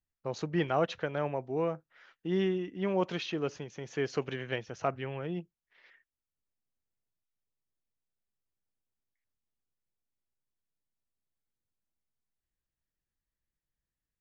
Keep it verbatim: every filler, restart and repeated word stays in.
Então, Subnáutica, né? Uma boa. E, e um outro estilo, assim, sem ser sobrevivência, sabe? Um aí?